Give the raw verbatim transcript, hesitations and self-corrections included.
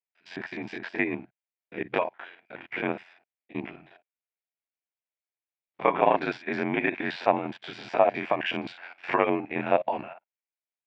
sixteen sixteen, a dock at Plymouth, England. Pocahontas is immediately summoned to society functions thrown in her honor.